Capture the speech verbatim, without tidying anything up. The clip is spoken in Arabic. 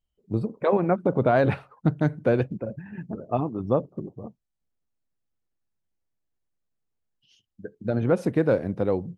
بالظبط، كون نفسك وتعالى. انت انت اه بالظبط بالظبط. ده ده مش بس كده، انت لو